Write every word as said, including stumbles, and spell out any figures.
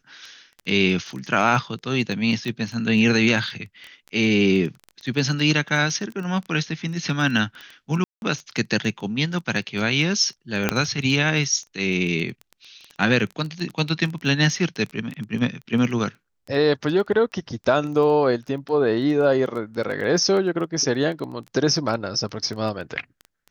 eh, full trabajo, todo, y también estoy pensando en ir de viaje. Eh, estoy pensando en ir acá cerca nomás por este fin de semana. Un lugar bas- que te recomiendo para que vayas, la verdad sería este. A ver, ¿cuánto, te- cuánto tiempo planeas irte prim- en primer, primer lugar? Eh, pues yo creo que quitando el tiempo de ida y re- de regreso, yo creo que serían como tres semanas aproximadamente.